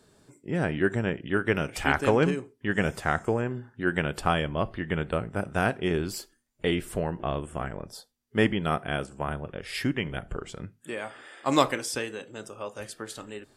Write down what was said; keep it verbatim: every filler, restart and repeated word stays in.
Yeah, you're gonna you're gonna Shoot tackle him. Too. You're gonna tackle him. You're gonna tie him up. You're gonna duck. That that is a form of violence. Maybe not as violent as shooting that person. Yeah, I'm not gonna say that mental health experts don't need it.